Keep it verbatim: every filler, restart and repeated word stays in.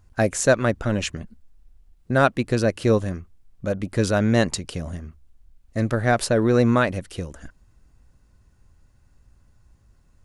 I accept my punishment, not because I killed him, but because I meant to kill him, and perhaps I really might have killed him.